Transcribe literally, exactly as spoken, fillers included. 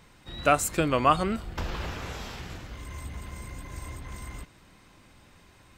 Das können wir machen.